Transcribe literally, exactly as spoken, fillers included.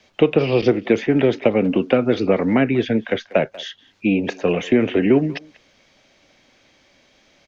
Totes les habitacions estaven dotades d'armaris encastats i instal·lacions de llum.